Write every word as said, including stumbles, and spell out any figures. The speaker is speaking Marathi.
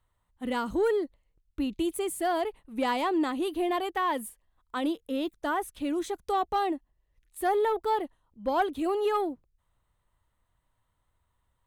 राहुल! पी.टी.चे सर व्यायाम नाही घेणारेत आज आणि एक तास खेळू शकतो आपण! चल लवकर, बॉल घेऊन येऊ!